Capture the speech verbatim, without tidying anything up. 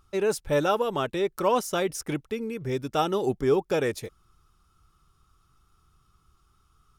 Virus ફેલાવા માટે cross site સ્ક્રિપ્ટિંગની ભેદતાનો ઉપયોગ કરે છે.